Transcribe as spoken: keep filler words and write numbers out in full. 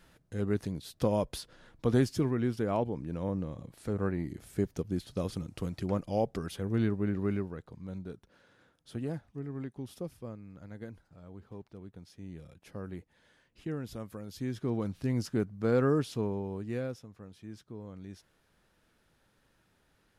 everything stops. But they still released the album, you know, on uh, February fifth of this two thousand twenty-one. Opers, I really, really, really recommend it. So yeah, really, really cool stuff. And, and again, uh, we hope that we can see uh, Charlie here in San Francisco when things get better. So yeah, San Francisco, at least